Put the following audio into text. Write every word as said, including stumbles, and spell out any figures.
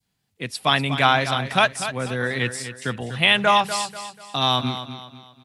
It's finding guys on cuts, whether it's dribble handoffs, um,